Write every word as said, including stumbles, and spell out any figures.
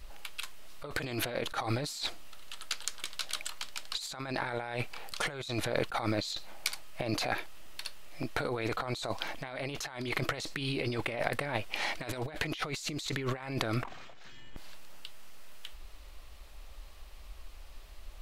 open inverted commas, summon ally, close inverted commas, enter, and put away the console. Now anytime you can press B and you'll get a guy. Now the weapon choice seems to be random.